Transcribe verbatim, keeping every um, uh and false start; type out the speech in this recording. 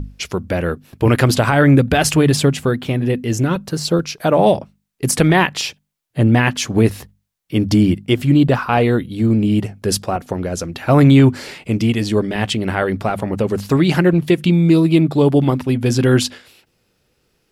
for better. But when it comes to hiring, the best way to search for a candidate is not to search at all. It's to match and match with Indeed. If you need to hire, you need this platform, guys. I'm telling you, Indeed is your matching and hiring platform with over three hundred fifty million global monthly visitors.